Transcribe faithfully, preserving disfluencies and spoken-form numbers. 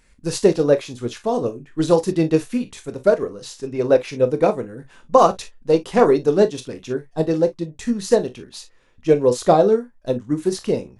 The state elections which followed resulted in defeat for the Federalists in the election of the governor, but they carried the legislature and elected two senators, General Schuyler and Rufus King.